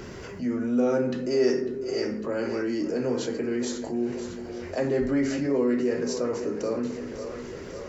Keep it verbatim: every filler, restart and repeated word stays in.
you learned it in primary uh, no secondary school and they brief you already at the start of the term.